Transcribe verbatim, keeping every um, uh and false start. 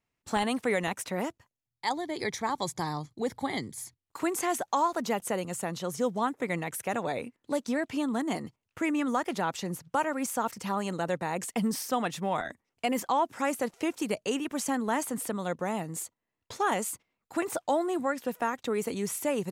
Planning for your next trip? Elevate your travel style with Quince. Quince has all the jet-setting essentials you'll want for your next getaway, like European linen, premium luggage options, buttery soft Italian leather bags, and so much more. And is all priced at fifty to eighty percent less than similar brands. Plus, Quince only works with factories that use safe,